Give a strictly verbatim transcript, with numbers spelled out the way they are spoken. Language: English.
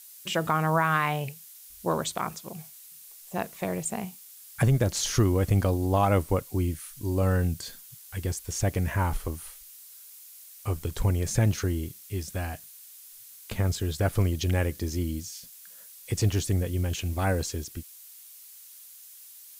or gone awry, we're responsible. Is that fair to say? I think that's true. I think a lot of what we've learned, I guess the second half of of the twentieth century, is that cancer is definitely a genetic disease. It's interesting that you mentioned viruses.